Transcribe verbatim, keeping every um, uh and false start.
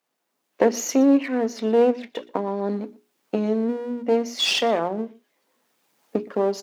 The sea has lived on in this shell because